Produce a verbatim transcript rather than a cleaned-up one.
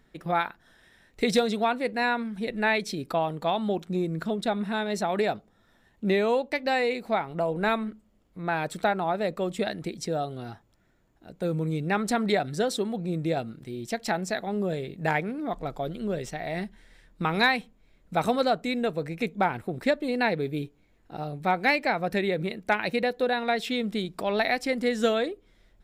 Bích họa. Thị trường chứng khoán Việt Nam hiện nay chỉ còn có một nghìn không trăm hai mươi sáu điểm. Nếu cách đây khoảng đầu năm mà chúng ta nói về câu chuyện thị trường từ một nghìn năm trăm điểm rớt xuống một nghìn điểm thì chắc chắn sẽ có người đánh hoặc là có những người sẽ mắng ngay. Và không bao giờ tin được vào cái kịch bản khủng khiếp như thế này, bởi vì uh, và ngay cả vào thời điểm hiện tại khi tôi đang livestream thì có lẽ trên thế giới